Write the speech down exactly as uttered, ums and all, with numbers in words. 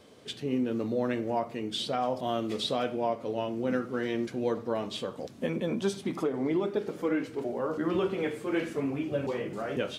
sixteen in the morning walking south on the sidewalk along Wintergreen toward Bronze Circle. And, and just to be clear, when we looked at the footage before, we were looking at footage from Wheatland Way, right? Yes.